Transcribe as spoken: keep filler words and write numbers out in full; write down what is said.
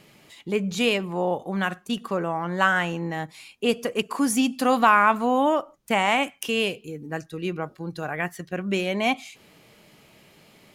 Leggevo un articolo online e, t- e così trovavo te che, eh, dal tuo libro appunto Ragazze per bene,